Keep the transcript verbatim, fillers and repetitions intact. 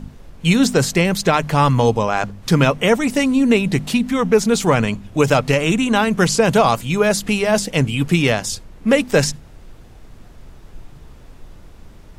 Use the Stamps dot com mobile app to mail everything you need to keep your business running with up to eighty-nine percent off U S P S and U P S. Make the